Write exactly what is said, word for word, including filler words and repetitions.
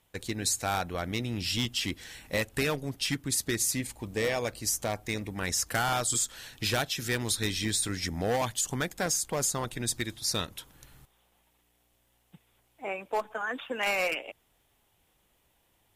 aqui no estado, a meningite, é, tem algum tipo específico dela que está tendo mais casos? Já tivemos registros de mortes? Como é que está a situação aqui no Espírito Santo? É importante, né,